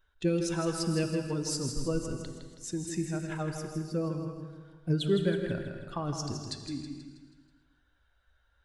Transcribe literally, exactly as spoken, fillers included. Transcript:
Joe's house never was so pleasant, since he had a house of his own, as Rebecca caused it to be.